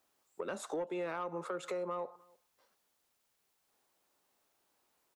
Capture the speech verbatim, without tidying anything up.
when that Scorpion album first came out,